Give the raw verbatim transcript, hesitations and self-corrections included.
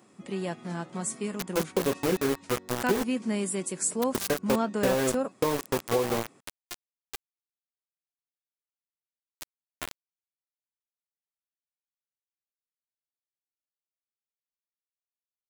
приятную атмосферу дружбы. Как видно из этих слов, молодой актер